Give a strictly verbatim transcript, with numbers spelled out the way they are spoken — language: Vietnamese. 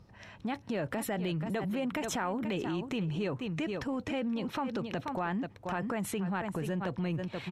Nhắc nhở các gia đình, động viên các cháu để ý tìm hiểu, tiếp thu thêm những phong tục tập quán, thói quen sinh hoạt của dân tộc mình